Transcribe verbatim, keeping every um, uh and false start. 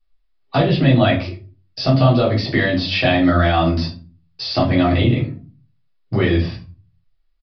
I just mean like sometimes I've experienced shame around something I'm eating with